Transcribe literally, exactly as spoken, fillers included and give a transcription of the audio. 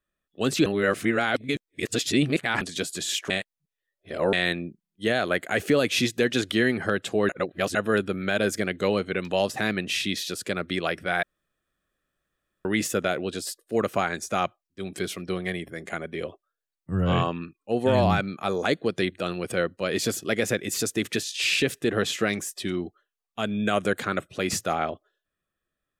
once you know we are free ride, it's just she make to just destroy. You know, and yeah, like I feel like she's they're just gearing her toward whatever the meta is gonna go if it involves him, and she's just gonna be like that barista that will just fortify and stop Doomfist from doing anything kind of deal. Right. Um. Overall, and I'm I like what they've done with her, but it's just like I said, it's just they've just shifted her strengths to another kind of play style.